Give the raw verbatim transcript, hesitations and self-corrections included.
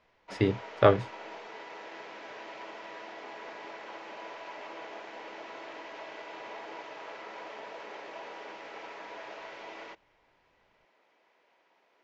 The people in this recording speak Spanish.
Sí, ¿sabes?